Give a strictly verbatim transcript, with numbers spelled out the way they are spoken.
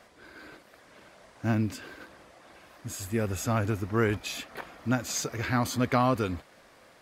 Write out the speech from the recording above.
And this is the other side of the bridge, and that's a house and a garden.